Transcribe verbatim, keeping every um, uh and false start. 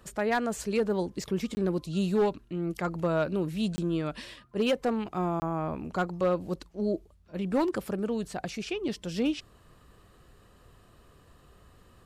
постоянно следовал исключительно вот ее, как бы, ну, видению. При этом, как бы, вот у ребенка формируется ощущение, что женщина